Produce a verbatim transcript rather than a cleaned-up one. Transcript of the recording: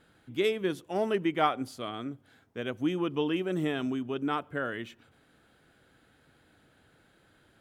He gave his only begotten Son, that if we would believe in him, we would not perish,